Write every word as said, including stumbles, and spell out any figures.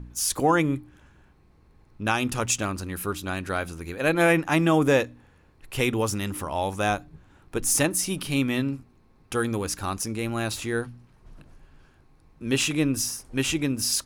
scoring nine touchdowns on your first nine drives of the game. And I, I know that Cade wasn't in for all of that, but since he came in during the Wisconsin game last year, Michigan's Michigan's